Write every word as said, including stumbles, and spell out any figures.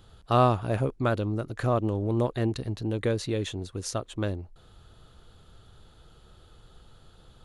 Ah, I hope, madam, that the cardinal will not enter into negotiations with such men.